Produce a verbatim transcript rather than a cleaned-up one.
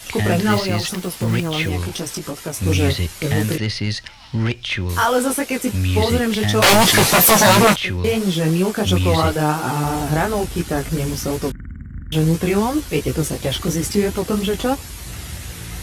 Prehnalo, ja už som to spomínala v nejakej časti podcastu, že ale zase keď si pozriem, že čo deň, že Milka čokoláda a hranolky, tak nemusel to že Nutrilon, viete, to sa ťažko zisťuje potom, že čo?